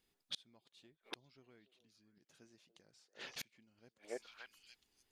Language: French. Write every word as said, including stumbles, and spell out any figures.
Ce mortier, dangereux à utiliser mais très efficace, fut une réponse.